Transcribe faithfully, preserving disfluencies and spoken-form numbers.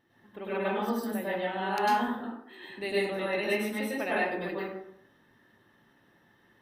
Programamos nuestra llamada dentro de tres meses para que me cuente